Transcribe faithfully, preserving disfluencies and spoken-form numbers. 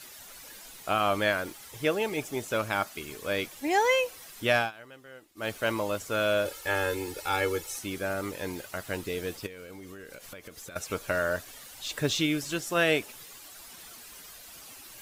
Oh, man. Helium makes me so happy. Like, really? Yeah, I remember my friend Melissa and I would see them, and our friend David, too, and we were, like, obsessed with her. Because she was just, like...